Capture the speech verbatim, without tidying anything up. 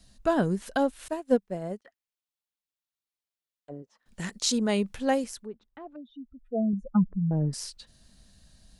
both a feather bed that she may place whichever she prefers uppermost.